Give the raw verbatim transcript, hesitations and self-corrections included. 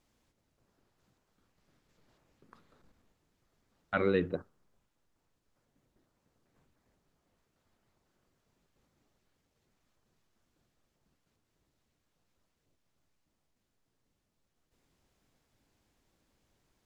Arleta.